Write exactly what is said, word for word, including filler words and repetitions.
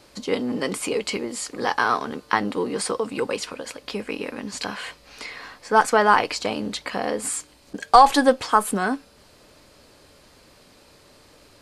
and then C O two is let out, and, and all your sort of your waste products like urea and stuff. So that's where that exchange occurs. After the plasma,